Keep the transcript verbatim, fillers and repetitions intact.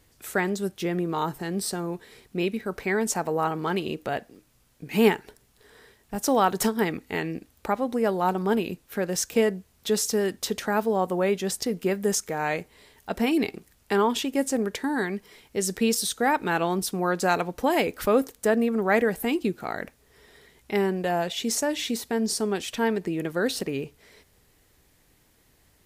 friends with Jimmy Mothin, so maybe her parents have a lot of money, but man, that's a lot of time and probably a lot of money for this kid just to, to travel all the way just to give this guy a painting. And all she gets in return is a piece of scrap metal and some words out of a play. Kvothe doesn't even write her a thank you card. And uh, she says she spends so much time at the university.